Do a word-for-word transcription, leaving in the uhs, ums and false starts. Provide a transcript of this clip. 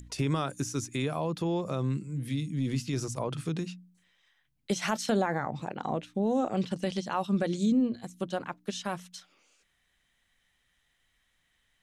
Thema ist das E-Auto. Ähm, wie, wie wichtig ist das Auto für dich? Ich hatte lange auch ein Auto und tatsächlich auch in Berlin. Es wurde dann abgeschafft.